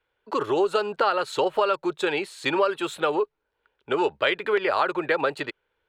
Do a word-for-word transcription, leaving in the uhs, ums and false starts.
ఎందుకు రోజంతా అలా సోఫాలో కూర్చొని సినిమాలు చూస్తున్నావు? నువ్వు బయటికి వెళ్లి ఆడుకుంటే మంచిది.